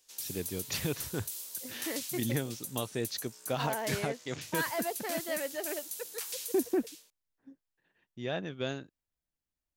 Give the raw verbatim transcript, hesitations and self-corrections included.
Sile diyor diyordu. Biliyor musun? Masaya çıkıp gahak gahak yapıyor. Ha, evet evet evet evet. Yani ben